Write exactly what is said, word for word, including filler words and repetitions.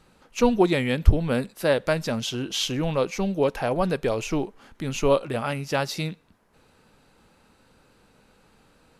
中国演员图们在颁奖时使用了中国台湾的表述，并说两岸一家亲。